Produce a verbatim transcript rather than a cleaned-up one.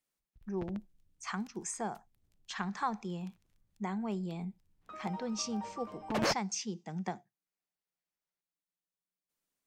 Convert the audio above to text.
如藏乳色、长套蝶、阑尾炎、反钝性腹股沟疝气等等。